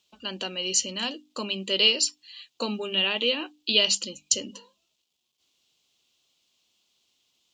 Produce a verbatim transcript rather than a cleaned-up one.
planta medicinal, com interès, com vulnerària i astringent.